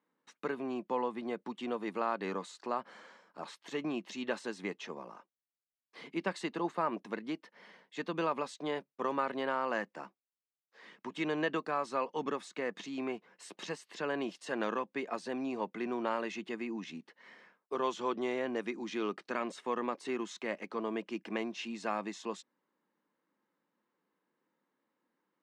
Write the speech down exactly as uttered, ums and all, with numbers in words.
V první polovině Putinovy vlády rostla a střední třída se zvětšovala. I tak si troufám tvrdit, že to byla vlastně promarněná léta. Putin nedokázal obrovské příjmy z přestřelených cen ropy a zemního plynu náležitě využít. Rozhodně je nevyužil k transformaci ruské ekonomiky k menší závislosti